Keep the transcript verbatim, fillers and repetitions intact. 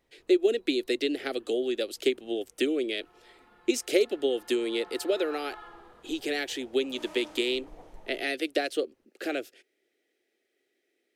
They wouldn't be if they didn't have a goalie that was capable of doing it. He's capable of doing it. It's whether or not he can actually win you the big game. And I think that's what kind of